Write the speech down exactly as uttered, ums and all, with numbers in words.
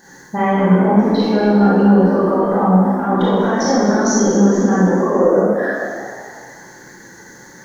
来我们公司去跟呃英文做沟通，然后就发现我当时的英文是蛮不够的。